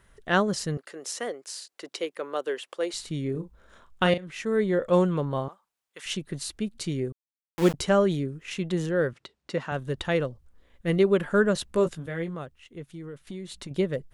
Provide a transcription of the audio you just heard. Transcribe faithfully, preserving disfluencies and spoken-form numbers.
Allison consents to take a mother's place to you. I am sure your own mamma, if she could speak to you, would tell you she deserved to have the title, and it would hurt us both very much if you refused to give it.